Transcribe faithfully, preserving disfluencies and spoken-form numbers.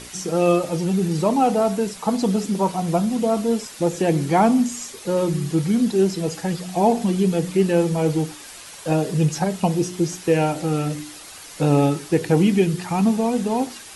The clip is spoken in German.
äh, also wenn du im Sommer da bist, kommt so ein bisschen drauf an, wann du da bist, was ja ganz äh, berühmt ist, und das kann ich auch nur jedem empfehlen, der mal so äh, in dem Zeitraum ist, bis der, äh, äh, der Caribbean Carnival dort.